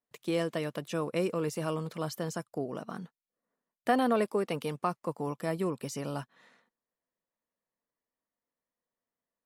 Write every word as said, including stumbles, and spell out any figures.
kieltä, jota Joe ei olisi halunnut lastensa kuulevan. Tänään oli kuitenkin pakko kulkea julkisilla.